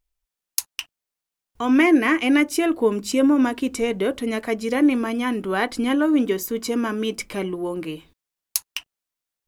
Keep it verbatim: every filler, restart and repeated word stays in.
Omena en achiel kuom chiemo ma kitedo to nyaka jirani ma nyandwat nyalo winjo suche mamit kaluonge.